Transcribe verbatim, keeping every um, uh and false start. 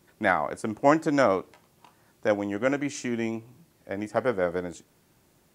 Now, it's important to note that when you're going to be shooting any type of evidence,